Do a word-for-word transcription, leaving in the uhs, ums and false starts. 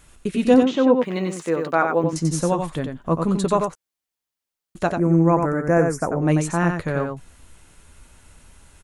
If you don't show up in Innisfield about wanting so often, I'll come to both that young robber a ghost that will make his hair curl.